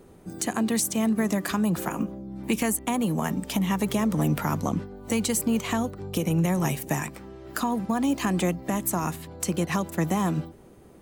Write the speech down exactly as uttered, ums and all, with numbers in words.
to understand where they're coming from, because anyone can have a gambling problem. They just need help getting their life back. Call one eight hundred bets off to get help for them